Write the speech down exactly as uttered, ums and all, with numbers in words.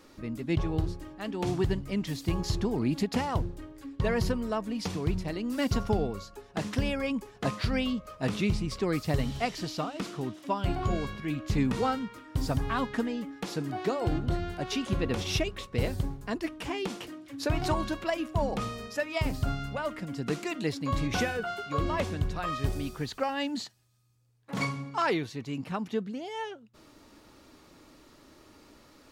of individuals, and all with an interesting story to tell. There are some lovely storytelling metaphors, a clearing, a tree, a juicy storytelling exercise called five, four, three, two, one, some alchemy, some gold, a cheeky bit of Shakespeare, and a cake. So it's all to play for. So yes, welcome to the Good Listening To Show, your life and times with me, Chris Grimes. Are you sitting comfortably?